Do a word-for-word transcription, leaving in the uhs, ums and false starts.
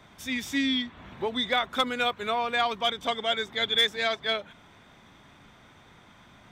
C C, what we got coming up and all that. I was about to talk about this schedule. They say, uh,